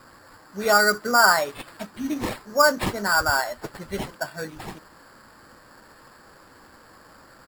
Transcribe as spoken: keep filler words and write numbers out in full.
We are obliged, at least once in our lives, to visit the holy city.